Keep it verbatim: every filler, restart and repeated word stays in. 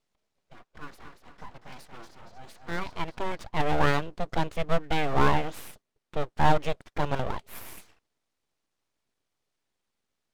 I encourage everyone to contribute their wares to Project Commonwealth.